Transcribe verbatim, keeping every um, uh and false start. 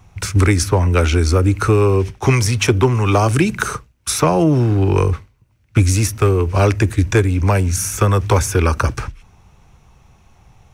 vrei să o angajezi? Adică, cum zice domnul Lavric, sau există alte criterii mai sănătoase la cap?